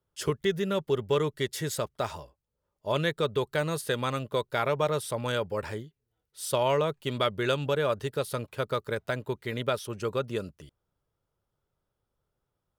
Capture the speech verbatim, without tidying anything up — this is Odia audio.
ଛୁଟିଦିନ ପୂର୍ବରୁ କିଛି ସପ୍ତାହ, ଅନେକ ଦୋକାନ ସେମାନଙ୍କ କାରବାର ସମୟ ବଢ଼ାଇ, ସଅଳ କିମ୍ବା ବିଳମ୍ବରେ ଅଧିକ ସଂଖ୍ୟକ କ୍ରେତାଙ୍କୁ କିଣିବା ସୁଯୋଗ ଦିଅନ୍ତି ।